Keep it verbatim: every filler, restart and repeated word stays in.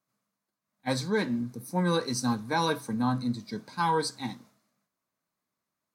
As written, the formula is not valid for non-integer powers n.